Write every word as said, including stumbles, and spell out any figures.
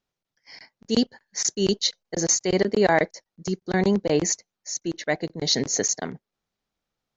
DeepSpeech is a state-of-the-art deep learning based speech recognition system.